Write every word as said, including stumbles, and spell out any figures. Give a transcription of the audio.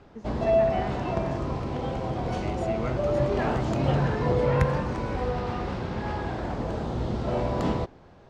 Esa es la carrera. Sí, sí, bueno, entonces ya.